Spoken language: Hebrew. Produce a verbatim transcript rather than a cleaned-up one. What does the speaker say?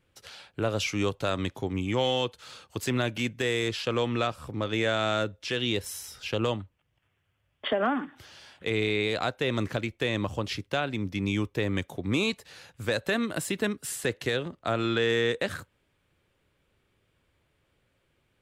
לרשויות המקומיות. רוצים להגיד שלום לך, מריה ג'ריאס, שלום. שלום. את מנכ"לית מכון שיטה למדיניות מקומית, ואתם עשיתם סקר על איך